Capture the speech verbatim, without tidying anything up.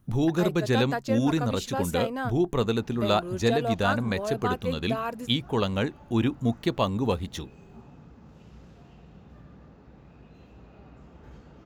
ഭൂഗർഭജലം ഊറി നിറച്ചുകൊണ്ട് ഭൂപ്രതലത്തിലുള്ള ജലവിതാനം മെച്ചപ്പെടുത്തുന്നതിൽ ഈ കുളങ്ങൾ ഒരു മുഖ്യ പങ്ക് വഹിച്ചു.